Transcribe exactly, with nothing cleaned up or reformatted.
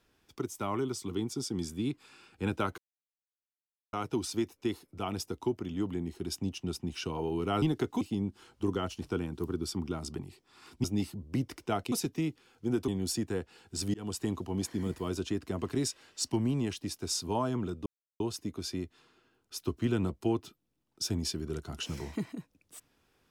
predstavljala Slovencem, se mi zdi, ena taka v svet teh danes tako priljubljenih resničnostnih šovov, raznih nekakih in drugačnih talentov, predvsem glasbenih. Z njih bitk takih, ko se ti, vem, da to in vsi te zvijamo s tem, ko pomislimo na tvoje začetke, ampak res spominjaš tiste svoje mladosti, ko si stopila na pot, saj nisi vedela, kakšna bo.